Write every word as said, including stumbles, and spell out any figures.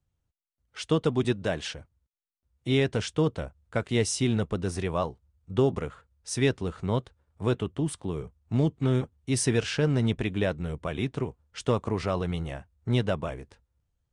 Что-то будет дальше. И это что-то, как я сильно подозревал, добрых, светлых нот в эту тусклую, мутную и совершенно неприглядную палитру, что окружала меня, не добавит.